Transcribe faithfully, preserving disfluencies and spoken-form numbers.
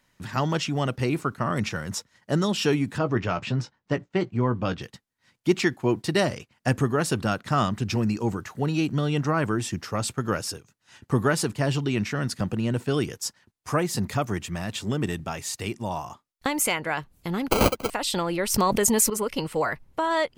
how much you want to pay for car insurance, and they'll show you coverage options that fit your budget. Get your quote today at Progressive dot com to join the over twenty-eight million drivers who trust Progressive. Progressive Casualty Insurance Company and Affiliates. Price and coverage match limited by state law. I'm Sandra, and I'm the professional your small business was looking for. But